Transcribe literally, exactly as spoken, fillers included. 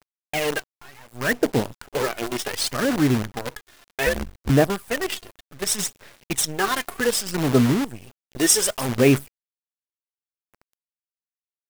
And I have read the book, or at least I started reading the book, and never finished it. This is, it's not a criticism of the movie. This is a way